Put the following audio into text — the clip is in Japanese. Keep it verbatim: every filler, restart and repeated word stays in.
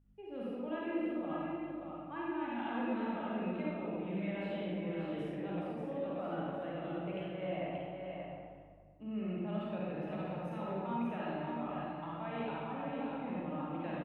え、そう、そこら辺とか、はいはいはい、あ、でもなんか、うん、結構有名らしい、有名らしいです。なんかそことかなんか最近行ってきて、うん、楽しかったです。なんかたくさん丘みたいな、なんか赤い、赤い丘っていうのかなみたいな